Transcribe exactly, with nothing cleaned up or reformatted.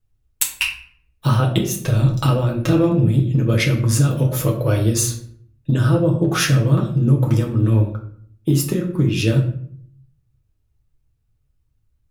Aha Easter abantu abamwe nibashaguza okufa kwa Yesu. Nihabaho okushaba n'okurya munonga. Easter erikwija